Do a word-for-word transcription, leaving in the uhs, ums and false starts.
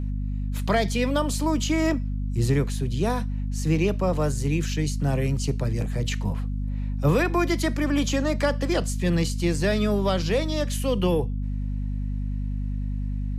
В противном случае, изрек судья, свирепо воззрившись на Ренти поверх очков, вы будете привлечены к ответственности за неуважение к суду.